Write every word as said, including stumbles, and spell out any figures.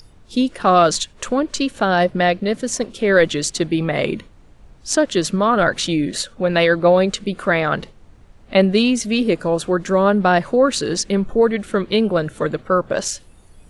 He caused twenty-five magnificent carriages to be made, such as monarchs use when they are going to be crowned, and these vehicles were drawn by horses imported from England for the purpose.